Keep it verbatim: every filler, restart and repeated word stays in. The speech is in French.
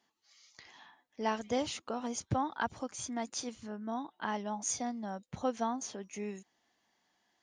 L'Ardèche correspond approximativement à l'ancienne province du